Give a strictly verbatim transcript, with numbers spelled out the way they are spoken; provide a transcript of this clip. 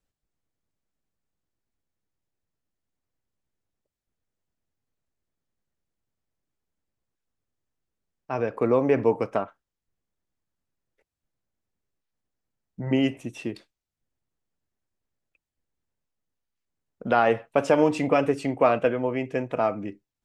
Vabbè, Colombia e Bogotà, mitici. Dai, facciamo un cinquanta e cinquanta, abbiamo vinto entrambi.